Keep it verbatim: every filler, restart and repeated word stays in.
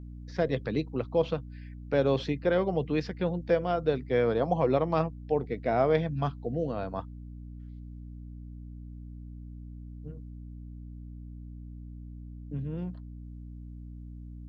series, películas, cosas, pero sí creo, como tú dices, que es un tema del que deberíamos hablar más porque cada vez es más común, además. Mm, ujú.